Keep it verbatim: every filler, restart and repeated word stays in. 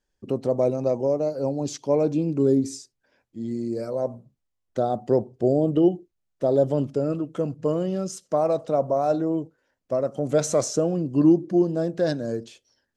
eu estou trabalhando agora é uma escola de inglês e ela está propondo, está levantando campanhas para trabalho, para conversação em grupo na internet.